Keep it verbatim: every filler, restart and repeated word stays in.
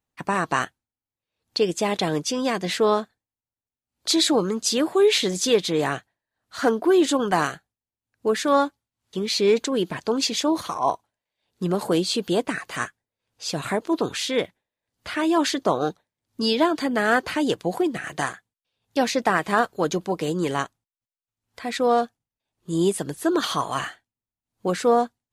他爸爸。这个家长惊讶地说：“这是我们结婚时的戒指呀，很贵重的。”我说：“平时注意把东西收好，你们回去别打他，小孩不懂事，他要是懂，你让他拿他也不会拿的，要是打他我就不给你了。”他说：“你怎么这么好啊？”我说：“